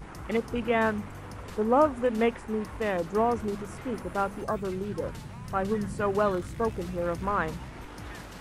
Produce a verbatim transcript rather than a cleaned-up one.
and it began, "The love that makes me fair draws me to speak about the other leader, by whom so well is spoken here of mine.